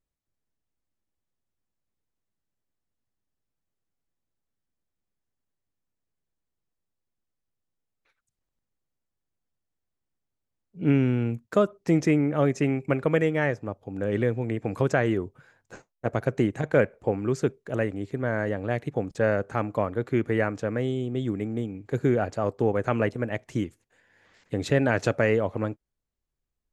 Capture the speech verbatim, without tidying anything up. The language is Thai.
อืมก็จริงๆเอาจริงๆมันก็ไม่ได้ง่ายสำหรับผมเลยเรื่องพวกนี้ผมเข้าใจอยู่แต่ปกติถ้าเกิดผมรู้สึกอะไรอย่างนี้ขึ้นมาอย่างแรกที่ผมจะทำก่อนก็คือพยายามจะไม่ไม่อยู่นิ่งๆก็คืออาจจะเอาตัวไปทำอะไรที่มันแอคทีฟอย่างเช่นอาจจะไปออกกำลัง